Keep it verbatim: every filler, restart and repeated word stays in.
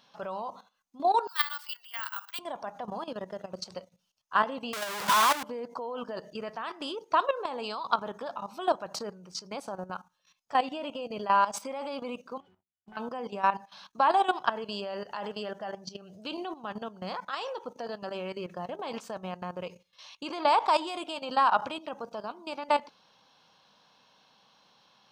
அப்புறம் Moon man of India அப்படிங்கிற பட்டமும் இவருக்கு கிடைச்சது. அறிவியல், ஆய்வு, கோள்கள் இதை தாண்டி தமிழ் மேலையும் அவருக்கு அவ்வளவு பற்று இருந்துச்சுன்னே சொல்லலாம். கையருகே நிலா, சிறகை விரிக்கும் மங்கள்யான், வளரும் அறிவியல், அறிவியல் களஞ்சியம், விண்ணும் மண்ணும்னு ஐந்து புத்தகங்களை எழுதியிருக்காரு மயில்சாமி அண்ணாதுரை. இதுல கையருகே நிலா அப்படின்ற புத்தகம் இரண்டாயிரத்தி